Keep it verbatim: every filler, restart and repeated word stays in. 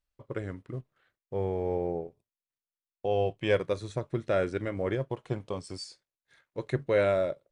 por ejemplo, o, o pierda sus facultades de memoria, porque entonces, o que pueda